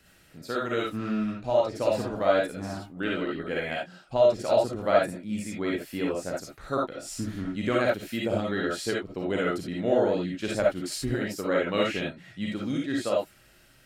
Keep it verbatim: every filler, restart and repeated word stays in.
conservative. Mm. Politics also provides, and this is really what you were getting at, politics also provides an easy way to feel a sense of purpose. Mm-hmm. You don't have to feed the hungry or sit with the widow to be moral. You just have to experience the right emotion. You delude yourself